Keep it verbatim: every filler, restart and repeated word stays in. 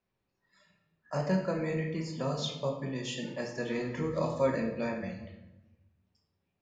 Other communities lost population as the railroad offered employment.